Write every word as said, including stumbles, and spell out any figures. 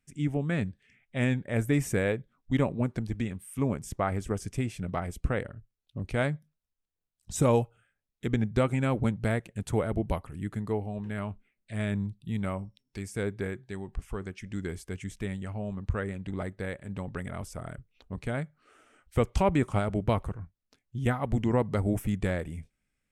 evil men. And as they said, we don't want them to be influenced by his recitation and by his prayer. Okay? So Ibn Daghina went back and told Abu Bakr, you can go home now. And, you know, they said that they would prefer that you do this, that you stay in your home and pray and do like that and don't bring it outside. Okay? فَطَبِقَ أَبُو بَكْرٍ يَعْبُدُ رَبَّهُ فِي دَارِهِ.